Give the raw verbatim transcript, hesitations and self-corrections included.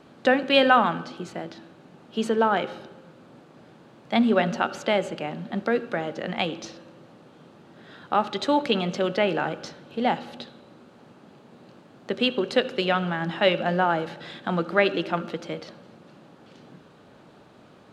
"Don't be alarmed," he said. "He's alive." Then he went upstairs again and broke bread and ate. After talking until daylight, he left. The people took the young man home alive and were greatly comforted.